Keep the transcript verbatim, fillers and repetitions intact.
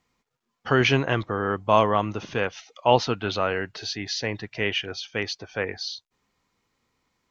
Persian Emperor Bahram the Fifth also desired to see Saint Acacius face to face.